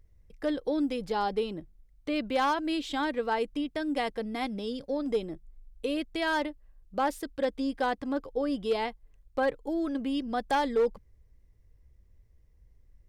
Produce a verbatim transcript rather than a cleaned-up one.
घलहोंदे जा दे न ते ब्याह् म्हेशां रवायती ढंगै कन्नै नेईं होंदे न एह् तेहार बस प्रतीकात्मक होई गेआ ऐ पर हून बी मता लोक